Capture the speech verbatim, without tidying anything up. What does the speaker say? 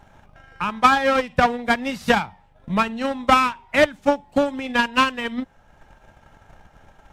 ambayo itaunganisha manyumba elfu kumi na nane